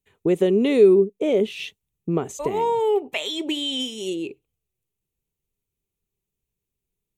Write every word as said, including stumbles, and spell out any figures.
with a new-ish Mustang. Oh, baby!